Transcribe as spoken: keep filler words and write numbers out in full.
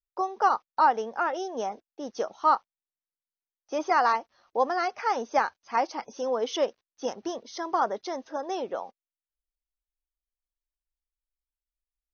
公告二零二一年第九号。接下来我们来看一下财产行为税减并申报的政策内容。